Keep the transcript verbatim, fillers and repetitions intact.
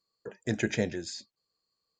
interchanges